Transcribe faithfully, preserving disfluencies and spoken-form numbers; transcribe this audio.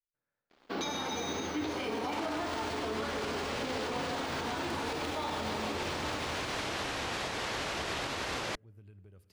With a little bit of